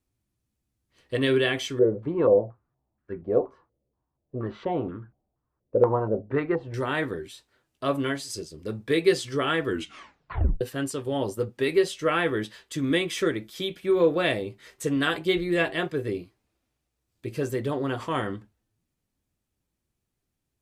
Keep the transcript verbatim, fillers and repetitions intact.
And it would actually reveal the guilt and the shame that are one of the biggest drivers of narcissism, the biggest drivers of defensive walls, the biggest drivers to make sure to keep you away, to not give you that empathy because they don't want to harm